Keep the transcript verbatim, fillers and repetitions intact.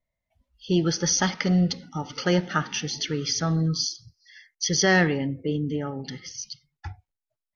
He was the second of Cleopatra's three sons, Caesarion being the oldest.